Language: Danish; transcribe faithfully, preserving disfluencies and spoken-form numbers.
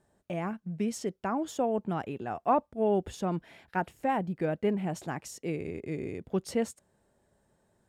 er visse dagsordner eller opråb, som retfærdiggør den her slags øh, øh, protest.